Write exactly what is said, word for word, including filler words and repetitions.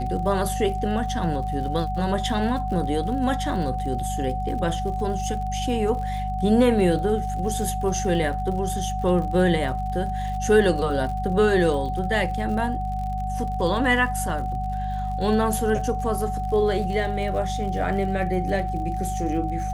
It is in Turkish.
Bana sürekli maç anlatıyordu. Bana maç anlatma diyordum. Maç anlatıyordu sürekli. Başka konuşacak bir şey yok. Dinlemiyordu. Bursaspor şöyle yaptı. Bursaspor böyle yaptı. Şöyle gol attı. Böyle oldu derken ben futbola merak sardım. Ondan sonra çok fazla futbolla ilgilenmeye başlayınca annemler dediler ki bir kız çocuğu bir